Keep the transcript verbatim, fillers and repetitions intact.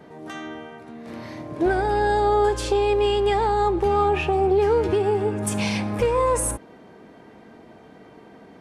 Научи меня, Боже, любить без